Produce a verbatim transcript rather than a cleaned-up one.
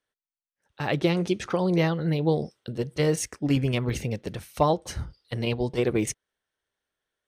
Uh, again, keep scrolling down, enable the disk, leaving everything at the default, enable database